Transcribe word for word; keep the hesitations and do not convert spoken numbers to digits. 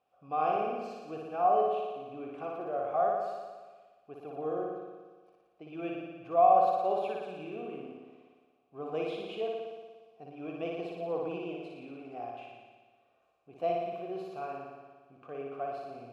minds with knowledge, that you would comfort our hearts with the word, that you would draw us closer to you in relationship, and that you would make us more obedient to you in action. We thank you for this time. We pray in Christ's name.